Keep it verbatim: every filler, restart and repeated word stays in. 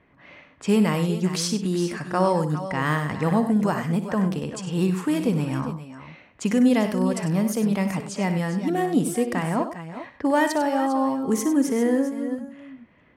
제 나이 육십이 가까워 오니까 영어 공부 안 했던 게 제일 후회되네요. 지금이라도 장년쌤이랑 같이 하면 희망이 있을까요? 도와줘요. 웃음 웃음.